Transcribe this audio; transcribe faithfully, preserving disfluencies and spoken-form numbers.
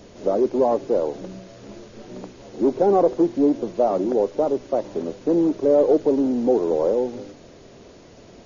value to ourselves. You cannot appreciate the value or satisfaction of thin, clear opaline motor oil